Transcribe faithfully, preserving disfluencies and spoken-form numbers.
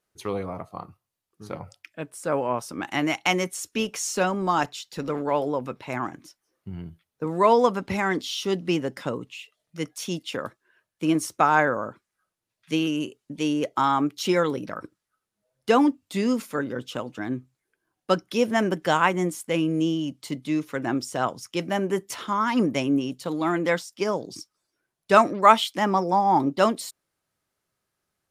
it's really a lot of fun. So it's so awesome. And, and it speaks so much to the role of a parent. Mm-hmm. The role of a parent should be the coach, the teacher, the inspirer, the, the um, cheerleader. Don't do for your children, but give them the guidance they need to do for themselves. Give them the time they need to learn their skills. Don't rush them along. Don't